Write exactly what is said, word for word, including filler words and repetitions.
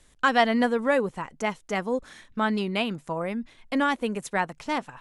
I've had another row with that deaf devil, my new name for him, and I think it's rather clever.